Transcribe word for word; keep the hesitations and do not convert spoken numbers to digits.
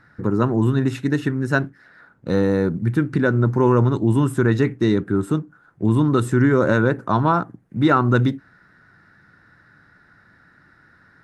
yaparız ama uzun ilişkide şimdi sen e, bütün planını programını uzun sürecek diye yapıyorsun. Uzun da sürüyor evet ama bir anda